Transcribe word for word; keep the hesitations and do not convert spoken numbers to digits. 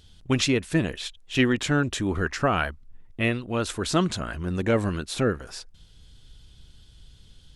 When she had finished, she returned to her tribe and was for some time in the government service.